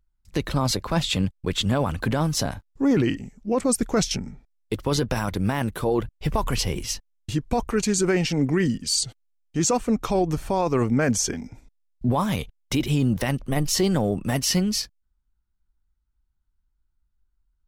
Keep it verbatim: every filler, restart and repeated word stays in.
The class a question which no one could answer. Really? What was the question? It was about a man called Hippocrates. Hippocrates of ancient Greece. He's often called the father of medicine. Why? Did he invent medicine or medicines?